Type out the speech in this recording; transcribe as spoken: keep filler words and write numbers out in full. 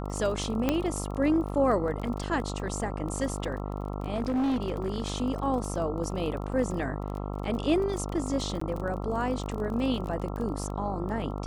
So she made a spring forward and touched her second sister, and immediately she also was made a prisoner. And in this position they were obliged to remain by the goose all night.